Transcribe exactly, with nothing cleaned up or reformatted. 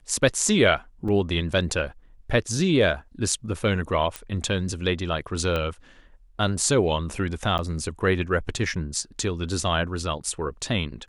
Spezia, roared the inventor. Petzia, lisped the phonograph in tones of ladylike reserve, and so on through the thousands of graded repetitions till the desired results were obtained.